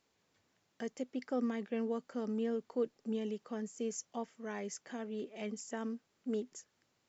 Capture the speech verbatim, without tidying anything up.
A typical migrant worker meal could merely consist of rice curry and some meat